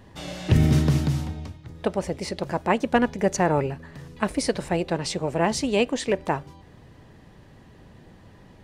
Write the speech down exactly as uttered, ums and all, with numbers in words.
Τοποθετήστε το καπάκι πάνω από την κατσαρόλα. Αφήστε το φαγητό να σιγοβράσει για είκοσι λεπτά.